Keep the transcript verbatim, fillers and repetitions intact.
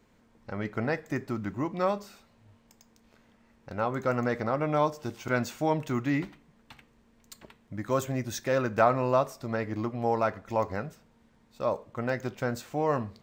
And we connect it to the group node. And now we're going to make another node, the transform two D, because we need to scale it down a lot to make it look more like a clock hand. So connect the transform